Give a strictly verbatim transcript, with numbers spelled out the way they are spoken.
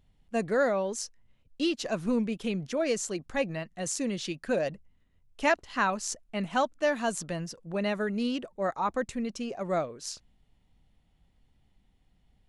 The girls, each of whom became joyously pregnant as soon as she could, kept house and helped their husbands whenever need or opportunity arose.